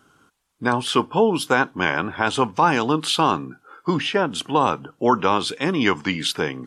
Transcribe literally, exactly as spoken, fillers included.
Now suppose that man has a violent son, who sheds blood, or does any of these things,